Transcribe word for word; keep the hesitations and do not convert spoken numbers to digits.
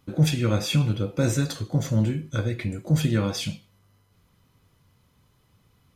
Une configuration ne doit pas être confondue avec une configuration.